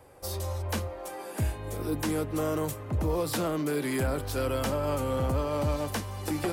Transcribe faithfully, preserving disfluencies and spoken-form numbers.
یادت میاد منو بازم بری هر طرف دیگه